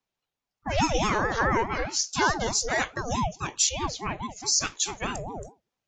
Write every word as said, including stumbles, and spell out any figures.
Real, however, still does not believe that she is ready for such a role.